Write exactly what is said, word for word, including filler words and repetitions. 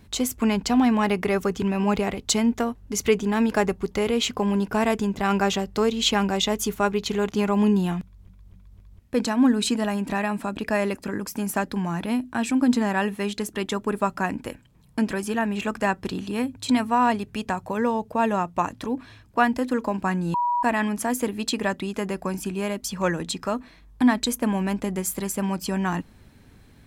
Ce spune cea mai mare grevă din memoria recentă despre dinamica de putere și comunicarea dintre angajatorii și angajații fabricilor din România? Pe geamul ușii de la intrarea în fabrica Electrolux din satul mare ajung în general vești despre joburi vacante. Într-o zi la mijloc de aprilie, cineva a lipit acolo o coală A patru cu antetul companiei care anunța servicii gratuite de consiliere psihologică în aceste momente de stres emoțional.